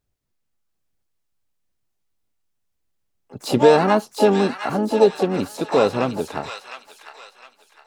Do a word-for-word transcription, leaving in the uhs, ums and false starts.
집에 하나쯤은 한두 개쯤은 있을 거야, 사람들 다.